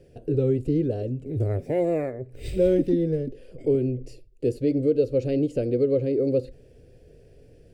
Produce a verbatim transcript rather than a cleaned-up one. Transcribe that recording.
Neuseeland. Neuseeland. Und deswegen würde er das wahrscheinlich nicht sagen. Der würde wahrscheinlich irgendwas